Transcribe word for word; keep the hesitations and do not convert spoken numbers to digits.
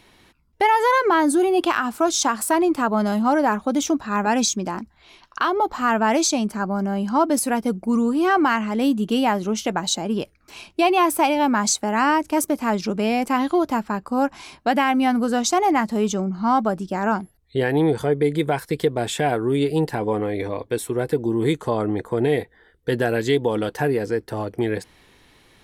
به نظرم منظور اینه که افراد شخصاً این توانایی‌ها رو در خودشون پرورش میدن، اما پرورش این توانایی‌ها به صورت گروهی هم مرحله دیگه‌ای از رشد بشریه. یعنی از طریق مشورت، کسب تجربه، تحقیق و تفکر و در میان گذاشتن نتایج اونها با دیگران. یعنی میخوای بگی وقتی که بشر روی این توانایی‌ها به صورت گروهی کار میکنه، به درجه بالاتری از اتحاد میرسه؟